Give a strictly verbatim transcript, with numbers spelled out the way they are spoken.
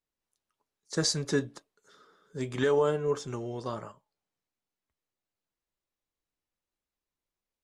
Ttasent-d deg lawan ur tnewwuḍ ara.